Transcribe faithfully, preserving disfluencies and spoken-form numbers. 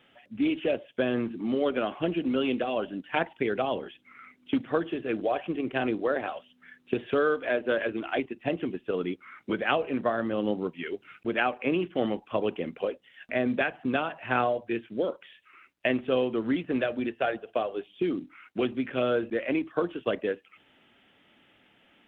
D H S spends more than one hundred million dollars in taxpayer dollars to purchase a Washington County warehouse to serve as, a, as an ICE detention facility without environmental review, without any form of public input, and that's not how this works. And so the reason that we decided to file this suit was because any purchase like this